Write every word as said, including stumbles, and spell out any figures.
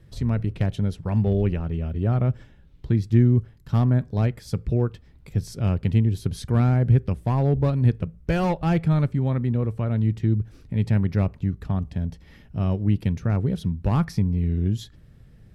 you might be catching this, Rumble, yada, yada, yada. Please do comment, like, support, uh, continue to subscribe, hit the follow button, hit the bell icon if you want to be notified on YouTube anytime we drop new content. Uh, we can try. We have some boxing news.